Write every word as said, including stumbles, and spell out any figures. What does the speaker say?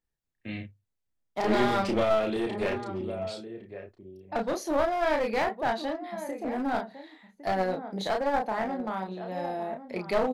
مم. قولي لي انت انا بقى ليه رجعتي ليه مثلا؟ بص، هو انا رجعت عشان حسيت ان انا آه، مش قادرة اتعامل مع ال- الجو